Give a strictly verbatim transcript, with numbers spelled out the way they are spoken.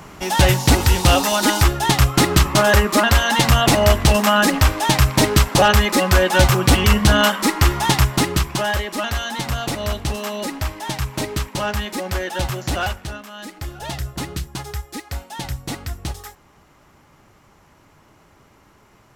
Saisuti mabona Pari panani maboko mani Pami kombeta kuchina Pari panani maboko Pami kombeta kusaka mani